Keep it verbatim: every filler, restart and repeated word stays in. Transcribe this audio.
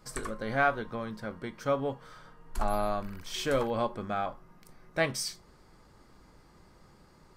what they have, they're going to have big trouble. Um, sure, we'll help them out. Thanks.